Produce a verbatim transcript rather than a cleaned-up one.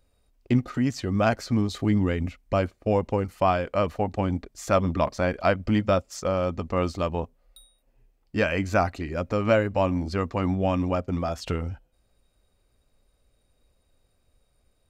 increase your maximum swing range by four point five, uh, four point seven blocks. I, I believe that's uh, the burst level. Yeah, exactly. At the very bottom, zero point one weapon master.